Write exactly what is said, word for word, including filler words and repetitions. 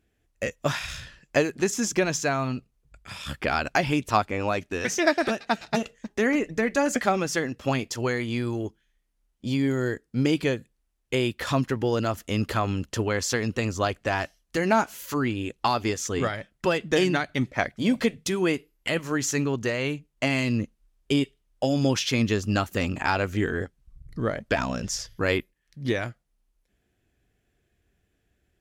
uh, this is gonna sound, oh God, I hate talking like this, but uh, there there does come a certain point to where you you make a a comfortable enough income to where certain things like that, they're not free, obviously, right? But they're in, not impactful. You could do it every single day, and it almost changes nothing out of your right balance, right? Yeah.